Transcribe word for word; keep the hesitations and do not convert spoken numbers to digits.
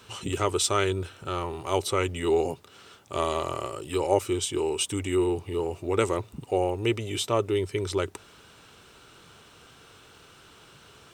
you have a sign um, outside your uh, your office, your studio, your whatever, or maybe you start doing things like